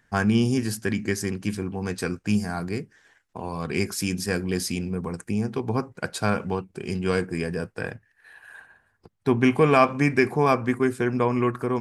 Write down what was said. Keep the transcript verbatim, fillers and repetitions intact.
कहानी ही जिस तरीके से इनकी फिल्मों में चलती हैं आगे, और एक सीन से अगले सीन में बढ़ती हैं, तो बहुत अच्छा, बहुत एंजॉय किया जाता है। तो बिल्कुल आप भी देखो, आप भी कोई फिल्म डाउनलोड करो।